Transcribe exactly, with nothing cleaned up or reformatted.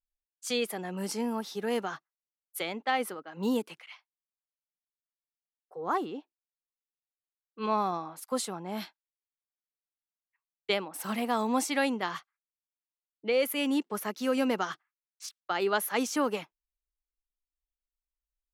小さな矛盾を拾えば全体像が見えてくる。怖い？まあ少しはね。でもそれが面白いんだ。冷静に一歩先を読めば失敗は最小限。